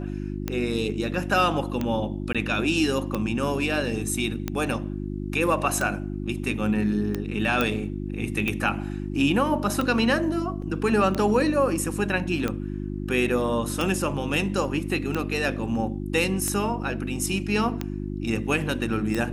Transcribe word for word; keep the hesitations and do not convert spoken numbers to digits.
Eh, y acá estábamos como precavidos con mi novia de decir, bueno, ¿qué va a pasar? ¿Viste? Con el, el ave este que está. Y no, pasó caminando, después levantó vuelo y se fue tranquilo. Pero son esos momentos, ¿viste? Que uno queda como tenso al principio y después no te lo olvidás